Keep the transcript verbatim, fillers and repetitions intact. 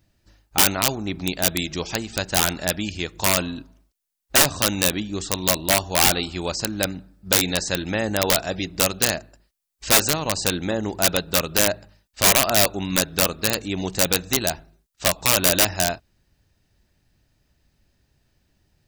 عن عون بن أبي جحيفة عن أبيه قال: آخى النبي صلى الله عليه وسلم بين سلمان وأبي الدرداء، فزار سلمان أبا الدرداء فرأى أم الدرداء متبذلة، فقال لها: